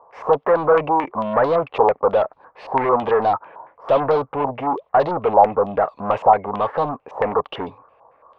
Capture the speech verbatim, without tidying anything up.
ꯁꯦꯞꯇꯦꯝꯕꯔꯒꯤ ꯃꯌꯥꯏ ꯆꯜꯂꯛꯄꯗ ꯁꯨꯔꯦꯟꯗ꯭ꯔꯅ ꯁꯝꯕꯜꯄꯨꯔꯒꯤ ꯑꯔꯤꯕ ꯂꯥꯟꯕꯟꯗ ꯃꯁꯥꯒꯤ ꯃꯐꯝ ꯁꯦꯝꯒꯠꯈꯤ꯫